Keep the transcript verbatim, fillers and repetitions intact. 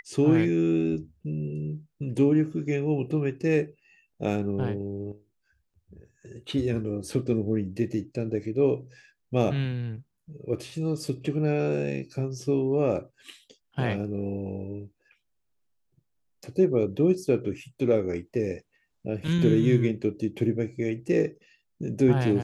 そうはい。いう、うん、動力源を求めて、あはい。の、き、あの、外の方に出ていったんだけど、まうあ、ん。私の率直な感想は、あはい。の、例えばドイツだとヒトラーがいて、あうヒトラー・ユーゲンん。トっていう取り巻きがいて、ドイツを